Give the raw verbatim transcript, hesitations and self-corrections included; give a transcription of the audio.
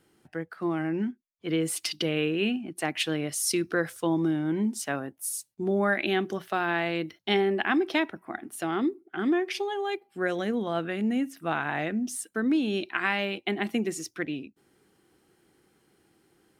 Capricorn. It is today. It's actually a super full moon, so it's more amplified. And I'm a Capricorn, so I'm I'm actually like really loving these vibes. For me, I and I think this is pretty